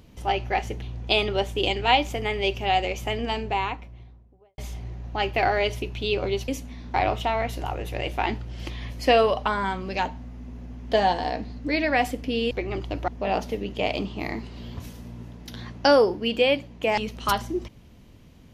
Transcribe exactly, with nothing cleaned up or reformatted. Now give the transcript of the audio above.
like recipe in with the invites, and then they could either send them back with like the R S V P or just bridal shower. So that was really fun. So um, we got the reader recipe, bring them to the bride. What else did we get in here? Oh, we did get these pots and pans.